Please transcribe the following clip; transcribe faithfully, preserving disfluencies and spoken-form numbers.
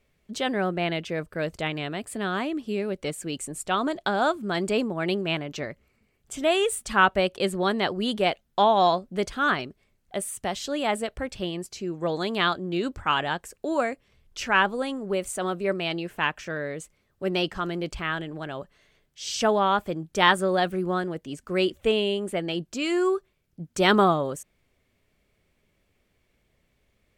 General Manager of Growth Dynamics, and I am here with this week's installment of Monday Morning Manager. Today's topic is one that we get all the time, especially as it pertains to rolling out new products or traveling with some of your manufacturers when they come into town and want to show off and dazzle everyone with these great things, and they do demos.